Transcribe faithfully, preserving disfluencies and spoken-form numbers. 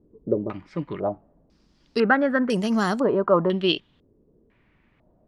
đồng bằng sông Cửu Long. Ủy ban Nhân dân tỉnh Thanh Hóa vừa yêu cầu đơn vị